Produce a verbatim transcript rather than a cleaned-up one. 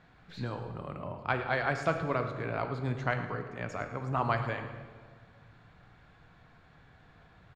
No, no, no. I, I, I stuck to what I was good at. I wasn't going to try and break dance. I, that was not my thing.